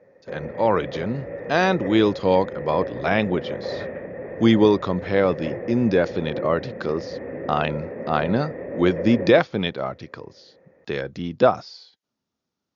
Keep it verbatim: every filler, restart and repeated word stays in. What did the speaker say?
and origin, and we'll talk about languages. We will compare the indefinite articles ein, eine with the definite articles der, die, das.